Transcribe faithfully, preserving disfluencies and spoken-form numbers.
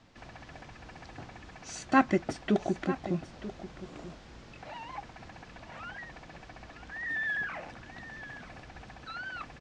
Stop it, Tukupuku.